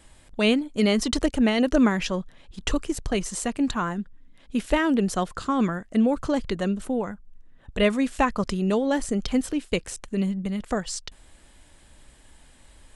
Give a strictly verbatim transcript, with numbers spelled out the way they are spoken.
When, in answer to the command of the marshal, he took his place a second time, he found himself calmer and more collected than before, but every faculty no less intensely fixed than it had been at first.